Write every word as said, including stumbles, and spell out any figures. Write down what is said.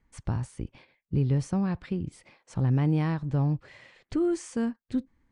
se passer, les leçons apprises sur la manière dont tout ça, tout,